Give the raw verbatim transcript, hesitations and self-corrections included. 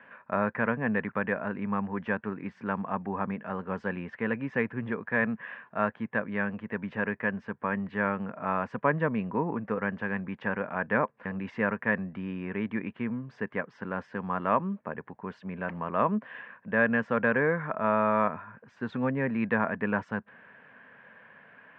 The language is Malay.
uh, karangan daripada Al-Imam Hujatul Islam Abu Hamid Al-Ghazali. Sekali lagi saya tunjukkan uh, kitab yang kita bicarakan sepanjang uh, sepanjang minggu untuk rancangan Bicara Adab yang disiarkan di Radio IKIM setiap Selasa malam pada pukul sembilan malam. Dan uh, saudara, uh, sesungguhnya lidah adalah satu